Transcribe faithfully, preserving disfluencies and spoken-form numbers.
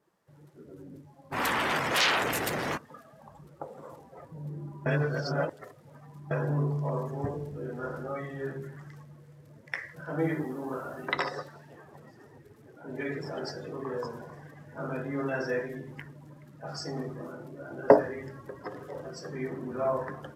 علم هارمون به معنای همه علوم عملی است. اونجایی که فلسفه به عملی و نظری تقسیم می‌کنند و نظری فلسفه اولا